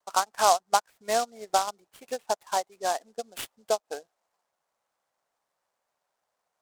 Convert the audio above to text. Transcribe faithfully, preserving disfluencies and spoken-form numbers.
Ranka und Max Mirny waren die Titelverteidiger im gemischten Doppel.